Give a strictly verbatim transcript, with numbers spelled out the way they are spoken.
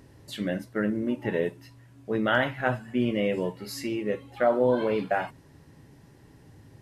instruments permitted it, we might have been able to see the trouble way back.